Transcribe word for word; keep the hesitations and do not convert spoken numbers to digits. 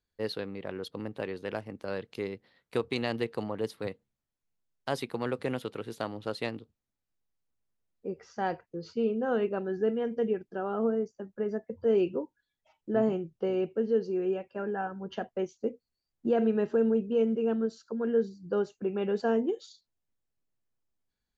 eso de mirar los comentarios de la gente a ver qué, qué opinan de cómo les fue, así como lo que nosotros estamos haciendo. Exacto, sí, no, digamos de mi anterior trabajo de esta empresa que te digo, la Ujú. gente, pues yo sí veía que hablaba mucha peste y a mí me fue muy bien, digamos, como los dos primeros años,